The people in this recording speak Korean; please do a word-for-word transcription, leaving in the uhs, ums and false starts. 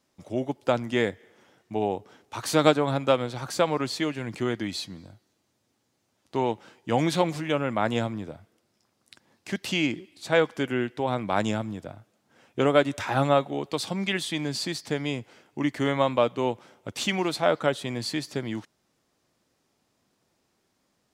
고급 단계 뭐 박사과정 한다면서 학사모를 씌워주는 교회도 있습니다. 또 영성 훈련을 많이 합니다. 큐티 사역들을 또한 많이 합니다. 여러 가지 다양하고 또 섬길 수 있는 시스템이 우리 교회만 봐도 팀으로 사역할 수 있는 시스템이